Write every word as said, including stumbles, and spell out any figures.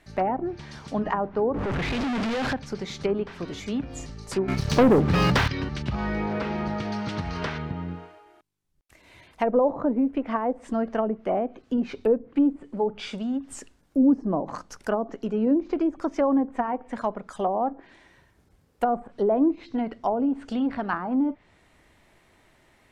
Bern und Autor für verschiedene Bücher zu der Stellung der Schweiz zu Europa. Herr Blocher, häufig heisst es, Neutralität ist etwas, das die Schweiz ausmacht. Gerade in den jüngsten Diskussionen zeigt sich aber klar, dass längst nicht alle das Gleiche meinen.